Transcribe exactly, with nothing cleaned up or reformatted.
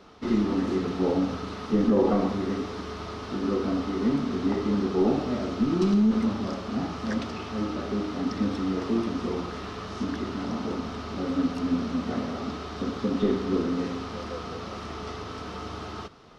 In the form, in the come feeling, in the come feeling, in the bone, and I started continuing your food and so you can now home, and then some change going in.